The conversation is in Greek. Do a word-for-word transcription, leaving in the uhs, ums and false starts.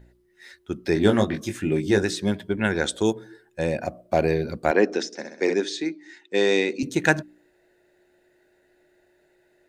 Το ότι τελειώνω αγγλική φιλολογία δεν σημαίνει ότι πρέπει να εργαστώ ε, απαραι, απαραίτητα στην εκπαίδευση ε, ή και κάτι